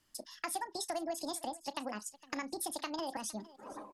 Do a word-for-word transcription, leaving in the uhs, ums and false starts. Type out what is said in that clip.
Al segon pis trobem dues finestres rectangulars, amb ampit sense cap mena de decoració.